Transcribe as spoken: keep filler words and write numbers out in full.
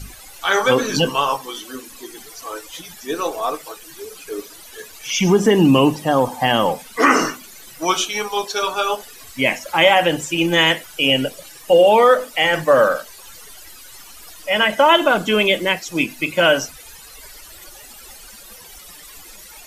I remember so, his mom was really big at the time. She did a lot of fucking game shows. She was in Motel Hell. Was she in Motel Hell? Yes, I haven't seen that in forever. And I thought about doing it next week because